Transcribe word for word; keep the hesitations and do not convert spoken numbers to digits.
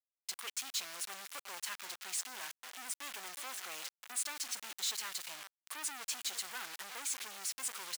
to quit teaching was when the football tackled a preschooler. He was big and in fourth grade, and started to beat the shit out of him, causing the teacher to run and basically use physical